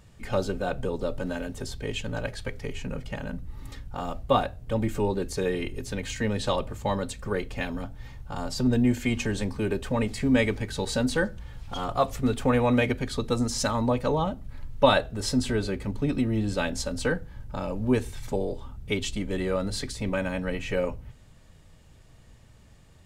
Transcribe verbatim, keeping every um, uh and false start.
because of that buildup and that anticipation, that expectation of Canon. Uh, but don't be fooled, it's a it's an extremely solid performance, great camera. Uh, some of the new features include a twenty-two megapixel sensor, uh, up from the twenty-one megapixel. It doesn't sound like a lot, but the sensor is a completely redesigned sensor uh, with full H D video and the sixteen by nine ratio.